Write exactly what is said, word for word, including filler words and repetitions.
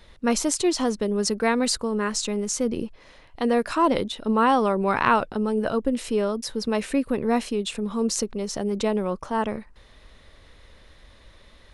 My sister's husband was a grammar school master in the city, and their cottage, a mile or more out among the open fields, was my frequent refuge from homesickness and the general clatter.